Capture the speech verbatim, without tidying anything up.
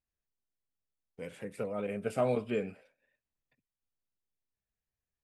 Perfecto, vale, empezamos bien.